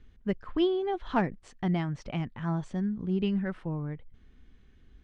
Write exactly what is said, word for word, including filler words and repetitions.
"The Queen of Hearts," announced Aunt Allison, leading her forward.